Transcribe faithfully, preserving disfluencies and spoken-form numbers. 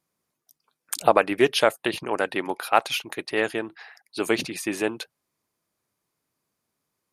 Aber die wirtschaftlichen oder demokratischen Kriterien, so wichtig sie sind,